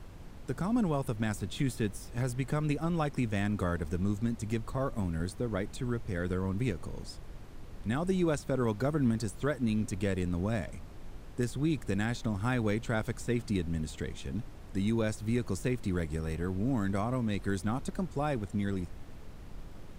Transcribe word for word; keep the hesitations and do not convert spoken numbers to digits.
The Commonwealth of Massachusetts has become the unlikely vanguard of the movement to give car owners the right to repair their own vehicles. Now the U S federal government is threatening to get in the way. This week, the National Highway Traffic Safety Administration, the U S vehicle safety regulator, warned automakers not to comply with nearly